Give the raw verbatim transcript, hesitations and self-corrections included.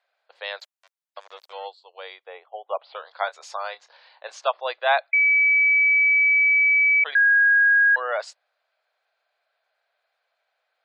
the fans some of those goals, the way they hold up certain kinds of signs and stuff like that. Pretty for us.